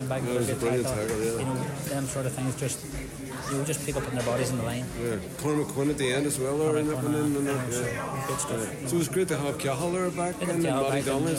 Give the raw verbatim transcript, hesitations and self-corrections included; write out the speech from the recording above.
Back yeah, it was a brilliant tackle, yeah. You know, them sort of things just you just pick up on their bodies in the line. Yeah, Conor McQuinn at the end as well. There, in, in, in, in, yeah. So, yeah. Good stuff. Yeah. So it was great to have Cahill there back and Matty Donnelly.